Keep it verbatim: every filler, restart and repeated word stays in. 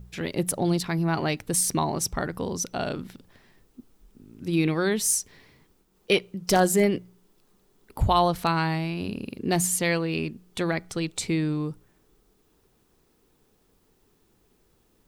it's only talking about like the smallest particles of the universe, it doesn't qualify necessarily directly to